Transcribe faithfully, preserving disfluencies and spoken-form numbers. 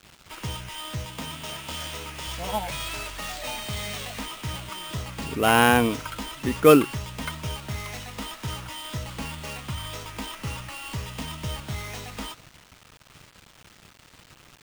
Ulang, pikul.